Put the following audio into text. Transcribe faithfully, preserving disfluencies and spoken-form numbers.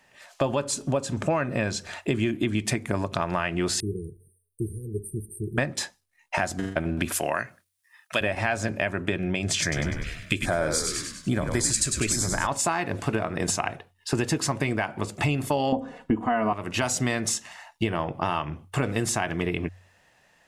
But what's what's important is if you if you take a look online, you'll see that treatment has been done before, but it hasn't ever been mainstream because, you know, they just took braces on the outside and put it on the inside. So they took something that was painful, required a lot of adjustments, you know, um, put it on the inside and made it even.